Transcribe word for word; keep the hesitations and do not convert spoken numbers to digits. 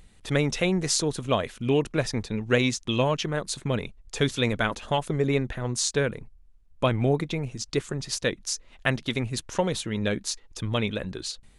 To maintain this sort of life, Lord Blessington raised large amounts of money, totaling about half a million pounds sterling, by mortgaging his different estates and giving his promissory notes to moneylenders.